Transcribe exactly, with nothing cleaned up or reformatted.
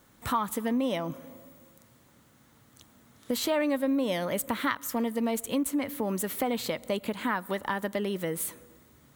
part of a meal. The sharing of a meal is perhaps one of the most intimate forms of fellowship they could have with other believers.